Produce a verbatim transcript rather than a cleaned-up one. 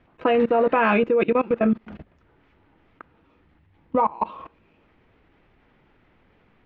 Playing's all about. You do what you want with them. Raw.